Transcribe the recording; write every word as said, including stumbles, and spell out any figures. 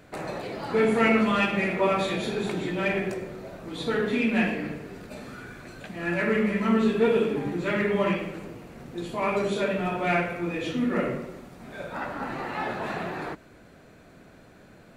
A good friend of mine came to boxing at Citizens United. He was thirteen that year. And every, he remembers it vividly because every morning his father was setting out back with a screwdriver.